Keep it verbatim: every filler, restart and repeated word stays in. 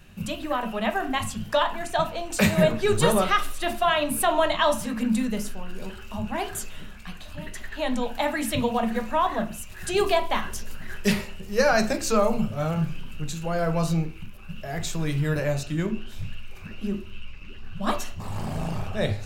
dig you out of whatever mess you've gotten yourself into, and you just have to find someone else who can do this for you, all right? I can't handle every single one of your problems. Do you get that? Yeah, I think so, uh, which is why I wasn't actually here to ask you. You... what? Hey,